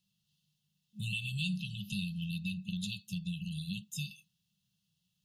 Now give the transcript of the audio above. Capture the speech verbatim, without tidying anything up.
Un elemento notevole del progetto di Wright